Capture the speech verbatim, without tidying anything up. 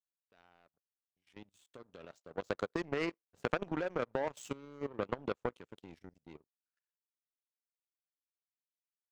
J'ai du stock de Last of Us à côté, mais Stéphane Goulet me bat sur le nombre de fois qu'il a fait les jeux vidéo.